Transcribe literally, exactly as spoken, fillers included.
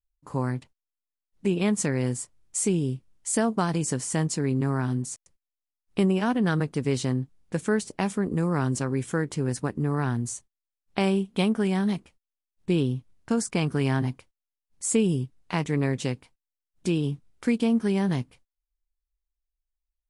cord? The answer is C. Cell bodies of sensory neurons. In the autonomic division, the first efferent neurons are referred to as what neurons? A. Ganglionic. B. Postganglionic. C. Adrenergic. D. Preganglionic.